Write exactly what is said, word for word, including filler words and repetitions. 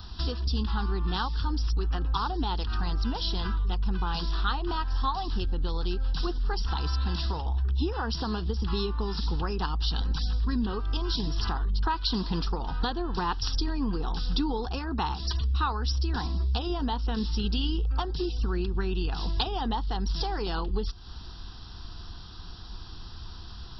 fifteen hundred now comes with an automatic transmission that combines high max hauling capability with precise control. Here are some of this vehicle's great options: remote engine start, traction control, leather-wrapped steering wheel, dual airbags, power steering, A M F M C D, M P three radio, A M F M stereo with